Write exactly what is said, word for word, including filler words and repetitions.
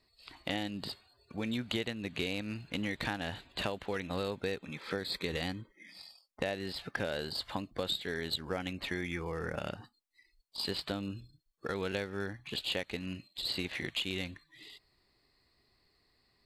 And when you get in the game and you're kind of teleporting a little bit when you first get in, that is because Punkbuster is running through your uh, system or whatever, just checking to see if you're cheating.